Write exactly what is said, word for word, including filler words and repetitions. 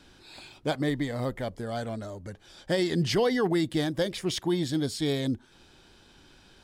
That may be a hookup there. I don't know. But, hey, enjoy your weekend. Thanks for squeezing us in.